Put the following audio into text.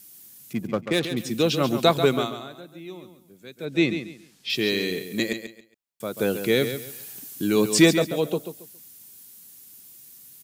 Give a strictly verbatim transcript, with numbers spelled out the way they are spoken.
תתבקש מצידו של המבוטח במעמד הדיון, בבית הדין, שנאפת ההרכב, להוציא את הפרוטוקול.